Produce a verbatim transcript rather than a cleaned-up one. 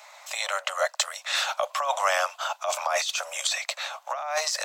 Theater Directory, a program of Maestro Music. Rise